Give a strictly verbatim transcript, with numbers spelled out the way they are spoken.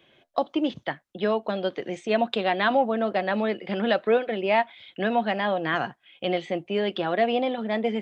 Optimista. Yo cuando te decíamos que ganamos, bueno, ganamos el ganó la prueba, en realidad no hemos ganado nada, en el sentido de que ahora vienen los grandes